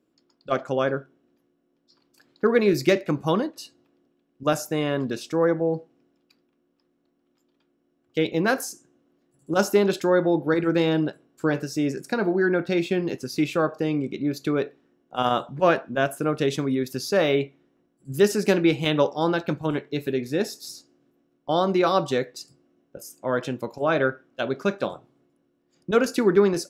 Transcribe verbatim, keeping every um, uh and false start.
dot collider. Here we're going to use get component less than destroyable. Okay, and that's less than destroyable, greater than parentheses. It's kind of a weird notation. It's a C sharp thing. You get used to it. Uh, but that's the notation we use to say this is going to be a handle on that component if it exists on the object, that's RHInfo Collider, that we clicked on. Notice too we're doing this